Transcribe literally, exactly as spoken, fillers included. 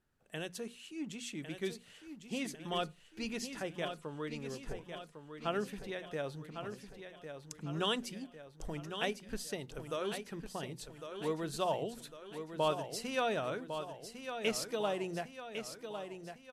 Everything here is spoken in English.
And it's a huge issue because huge issue here's because my biggest takeout from reading the report. one hundred fifty-eight thousand complaints. ninety point eight percent of those complaints were resolved by the T I O escalating that escalating that